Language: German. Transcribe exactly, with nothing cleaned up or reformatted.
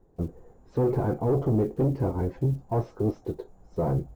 sollte ein Auto mit Winterreifen ausgerüstet sein.